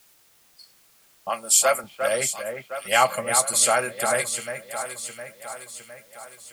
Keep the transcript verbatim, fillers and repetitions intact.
On the seventh day, the alchemist decided to make